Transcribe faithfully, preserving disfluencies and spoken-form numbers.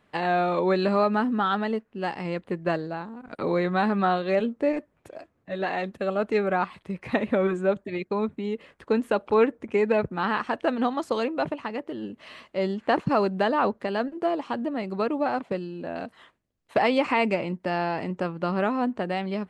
آه واللي هو مهما عملت لا هي بتتدلع، ومهما غلطت لا انت غلطي براحتك. ايوه بالظبط، بيكون في تكون سبورت كده معاها، حتى من هم صغيرين بقى في الحاجات ال- التافهه والدلع والكلام ده، لحد ما يكبروا بقى في ال... في اي حاجه انت انت في ظهرها، انت داعم ليها